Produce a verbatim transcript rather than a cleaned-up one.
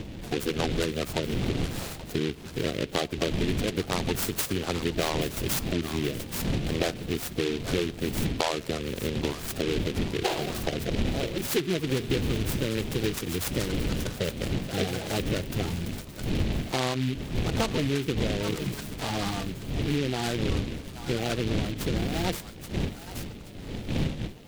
with a no-brainer for me to, to uh, talk about this. It costs sixteen hundred dollars exclusive, and that is the greatest bargain in this television. Uh, a significant difference uh, to this in the stereo uh, at that time. Um, a couple of years ago, um, he and I were, were having lunch, and I asked